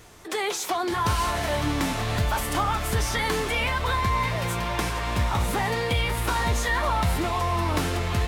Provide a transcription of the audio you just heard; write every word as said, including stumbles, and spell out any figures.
Dich von allem, was toxisch in dir brennt, auch wenn die falsche Hoffnung